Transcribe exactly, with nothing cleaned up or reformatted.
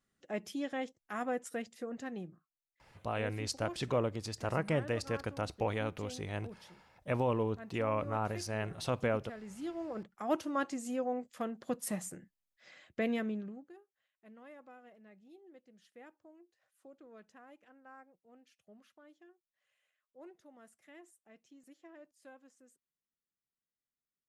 I T-Recht, Arbeitsrecht für Unternehmer. Paljon niistä psykologisista rakenteista, jotka taas pohjautuu siihen evoluutionaariseen sopeutumiseen. Digitalisierung und Automatisierung von Prozessen. Benjamin Luge, erneuerbare Energien mit dem Schwerpunkt Photovoltaikanlagen und Stromspeicher. Und Thomas Kress, I T-Sicherheitsservices.